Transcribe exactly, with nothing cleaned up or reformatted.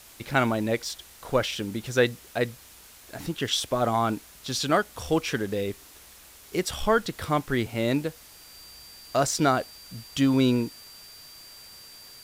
kind of my next question, because I, I, I think you're spot on. Just in our culture today, it's hard to comprehend us not doing